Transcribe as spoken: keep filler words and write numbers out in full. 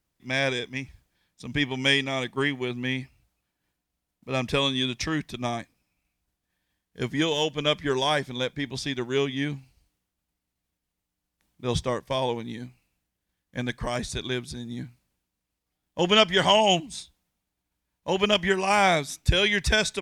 mad at me. Some people may not agree with me, but I'm telling you the truth tonight. If you'll open up your life and let people see the real you, they'll start following you and the Christ that lives in you. Open up your homes. Open up your lives. Tell your testimony.